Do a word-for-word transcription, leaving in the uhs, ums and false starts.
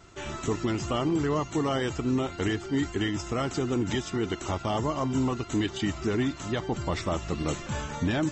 Türkmenistan Liwap vilayetinde resmi registrasiyadan geçmedi kataba alınmadık meçhitleri yapıp başlattırlar. Nem